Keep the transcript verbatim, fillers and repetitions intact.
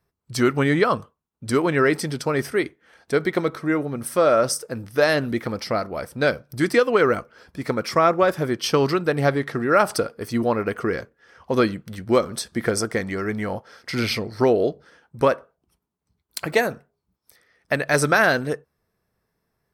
Do it when you're young. Do it when you're eighteen to twenty-three. Don't become a career woman first and then become a trad wife. No, do it the other way around. Become a trad wife, have your children, then you have your career after if you wanted a career. Although you, you won't because, again, you're in your traditional role. But, again, and as a man,